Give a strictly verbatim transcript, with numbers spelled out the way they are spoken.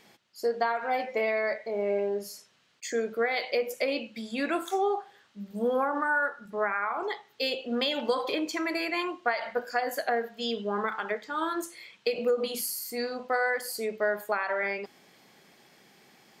So that right there is True Grit. It's a beautiful, warmer brown. It may look intimidating, but because of the warmer undertones, it will be super, super flattering.